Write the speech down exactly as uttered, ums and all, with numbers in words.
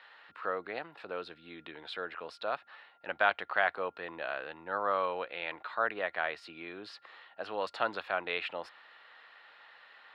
program for those of you doing surgical stuff, and about to crack open uh, the neuro and cardiac I C Us, as well as tons of foundational